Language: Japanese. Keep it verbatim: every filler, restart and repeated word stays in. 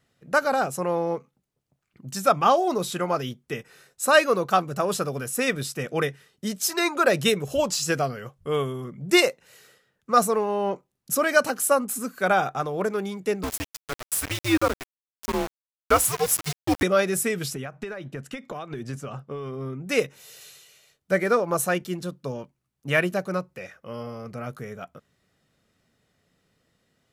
だからその実は魔王の城まで行って最後の幹部倒したとこでセーブして俺いちねんぐらいゲーム放置してたのよ。うんでまあそのそれがたくさん続くからあの俺の任天堂スイッチスリーディー だらけそのラスボスいっこ手前でセーブしてやってないってやつ結構あんのよ実は。うんでだけどまあ最近ちょっとやりたくなってうんドラクエが